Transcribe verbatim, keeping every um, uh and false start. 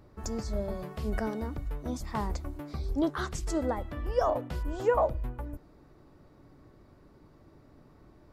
D J in Ghana is hard. You need attitude like yo, yo.